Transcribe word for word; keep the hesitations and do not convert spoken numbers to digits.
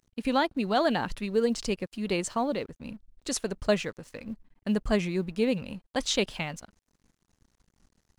if you like me well enough to be willing to take a few days' holiday with me, just for the pleasure of the thing, and the pleasure you'll be giving me, let's shake hands on it."